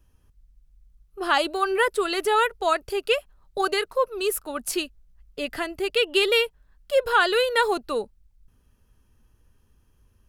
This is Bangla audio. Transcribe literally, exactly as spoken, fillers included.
ভাইবোনরা চলে যাওয়ার পর থেকে ওদের খুব মিস করছি। এখান থেকে গেলে কি ভালোই না হতো।